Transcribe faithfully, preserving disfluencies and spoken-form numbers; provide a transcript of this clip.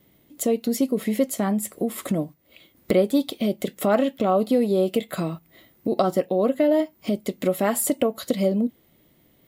zweitausendfünfundzwanzig aufgenommen. Die Predigt hat der Pfarrer Claudio Jäger gehabt und an der Orgel hat der Professor Doktor Helmut